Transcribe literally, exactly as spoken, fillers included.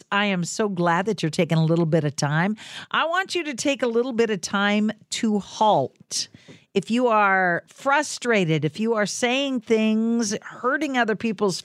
I am so glad that you're taking a little bit of time. I want you to take a little bit of time to halt. If you are frustrated, if you are saying things, hurting other people's